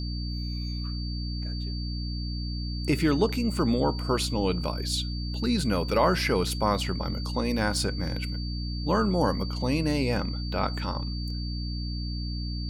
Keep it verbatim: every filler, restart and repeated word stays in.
Gotcha. If you're looking for more personal advice, please note that our show is sponsored by McLean Asset Management. Learn more at mclean a m dot com.